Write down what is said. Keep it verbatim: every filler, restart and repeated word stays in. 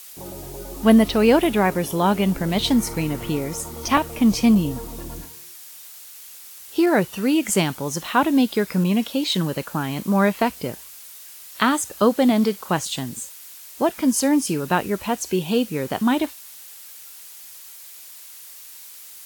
When the Toyota driver's login permission screen appears, tap Continue. Here are three examples of how to make your communication with a client more effective. Ask open-ended questions. What concerns you about your pet's behavior that might affect